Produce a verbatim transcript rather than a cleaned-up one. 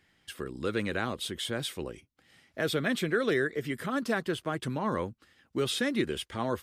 for living it out successfully. As I mentioned earlier, if you contact us by tomorrow, we'll send you this powerful